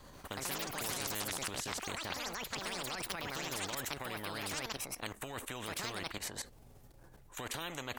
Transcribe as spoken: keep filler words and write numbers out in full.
and seven forces in to assist the attack, including a large party marine and four field artillery pieces. For a time, the